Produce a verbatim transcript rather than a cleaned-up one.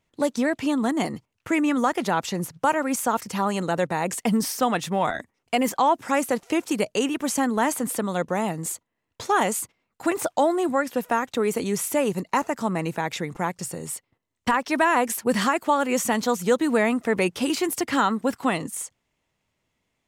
like European linen, premium luggage options, buttery soft Italian leather bags, and so much more. And is all priced at fifty to eighty percent less than similar brands. Plus, Quince only works with factories that use safe and ethical manufacturing practices. Pack your bags with high-quality essentials you'll be wearing for vacations to come with Quince.